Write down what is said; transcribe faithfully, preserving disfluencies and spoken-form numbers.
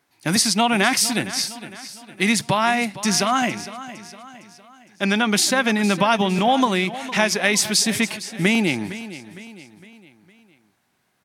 Now, this is not an accident. It is by design. And the number seven in the Bible normally has a specific meaning.